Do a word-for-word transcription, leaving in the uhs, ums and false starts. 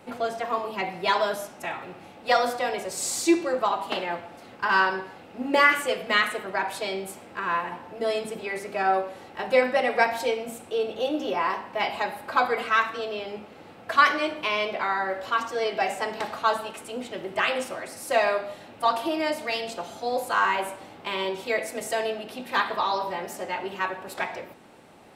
Close to home we have Yellowstone. Yellowstone is a super volcano. Um, massive, massive eruptions uh, millions of years ago. Uh, there have been eruptions in India that have covered half the Indian continent and are postulated by some to have caused the extinction of the dinosaurs. So volcanoes range the whole size, and here at Smithsonian we keep track of all of them so that we have a perspective.